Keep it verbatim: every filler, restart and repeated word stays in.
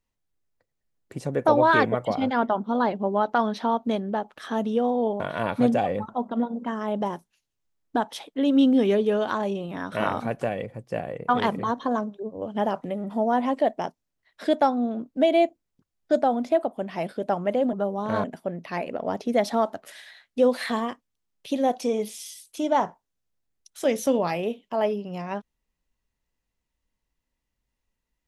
พี่ชอบเล่น ต้อง power ว่าอาจ game จะไม่มากกว่าใช่แนวตองเท่าไหร่เพราะว่าตองชอบเน้นแบบคาร์ดิโออ่าอ่าเข้าใจเน้นแบบว่าออกกำลังกายแบบแบบรีมีเหงื่อเยอะๆอะไรอย่างเงี้ยอ่าค่ะเข้าใจเข้าใจต้องเออแอบบ้าพลังอยู่ระดับหนึ่งเพราะว่าถ้าเกิดแบบคือตองไม่ได้คือตองเทียบกับคนไทยคือตองไม่ได้เหมือนแบบว่าเหมือนอ่าคนไทยแบบว่าที่จะชอบแบบโยคะพิลาทิสที่แบบสวยๆอะไรอย่างเงี้ย